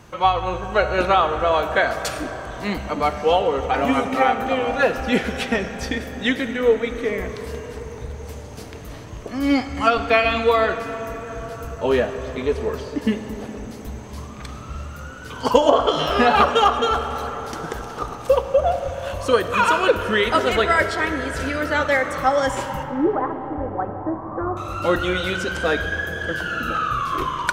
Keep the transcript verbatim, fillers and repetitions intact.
About to spit this out until I can't. Mm, if I swallow this, I don't you have time. You can do this. You can do. You can do what we can. Mm, it's getting worse. Oh yeah, it gets worse. So wait, did someone create this? Okay, as like, for our Chinese viewers out there, tell us, do you actually like this stuff? Or do you use it to like...